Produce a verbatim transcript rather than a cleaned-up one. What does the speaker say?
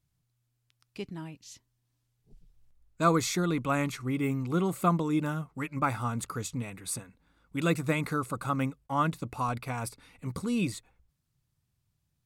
Good night. That was Shirley Blanche reading Little Thumbelina, written by Hans Christian Andersen. We'd like to thank her for coming onto the podcast, and please